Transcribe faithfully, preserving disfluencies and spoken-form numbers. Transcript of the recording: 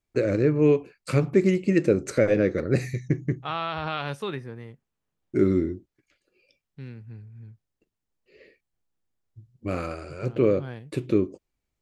で、あれも完璧に切れたら使えないからね。ああ、そうですよね。うん。うん、うん、まあ、あとは、うん。はい。ちょっと